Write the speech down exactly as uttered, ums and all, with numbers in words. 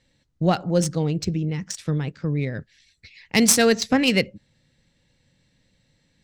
what was going to be next for my career. And so it's funny that